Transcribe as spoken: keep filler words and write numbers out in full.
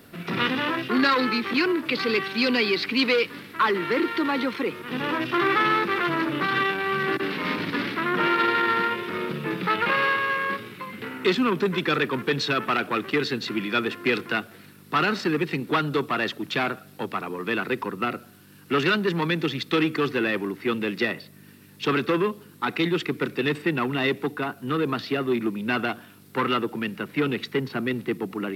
Una audición que selecciona y escribe Alberto Mayofré. Es una auténtica recompensa para cualquier sensibilidad despierta pararse de vez en cuando para escuchar o para volver a recordar los grandes momentos históricos de la evolución del jazz, sobre todo aquellos que pertenecen a una época no demasiado iluminada por la documentación extensamente popularizada.